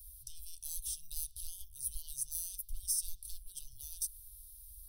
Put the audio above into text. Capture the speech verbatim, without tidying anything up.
D V auction dot com, as well as live pre-sale coverage on live